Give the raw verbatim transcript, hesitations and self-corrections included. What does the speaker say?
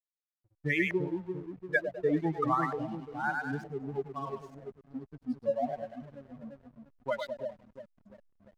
They will, they will grind on that, and this will move on.